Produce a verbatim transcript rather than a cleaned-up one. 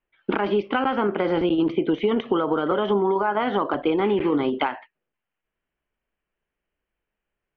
Registrar les empreses i institucions col·laboradores homologades o que tenen idoneïtat.